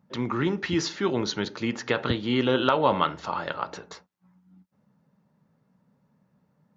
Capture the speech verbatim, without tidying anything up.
mit dem Greenpeace-Führungsmitglied Gabriele Lauermann verheiratet.